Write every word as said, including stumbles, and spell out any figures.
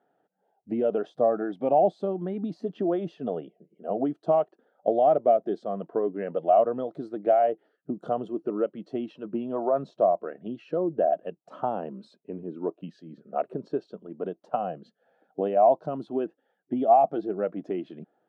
the other starters, but also maybe situationally. You know, we've talked a lot about this on the program, but Loudermilk is the guy who comes with the reputation of being a run stopper, and he showed that at times in his rookie season. Not consistently, but at times. Leal comes with the opposite reputation.